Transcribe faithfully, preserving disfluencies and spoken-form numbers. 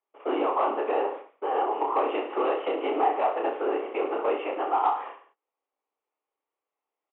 是有关这个呃我们回旋除了现金卖掉，这个是一定是回旋的嘛哈。